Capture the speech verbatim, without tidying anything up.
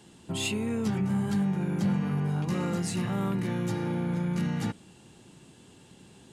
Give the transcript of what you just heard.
Don't you remember when I was younger?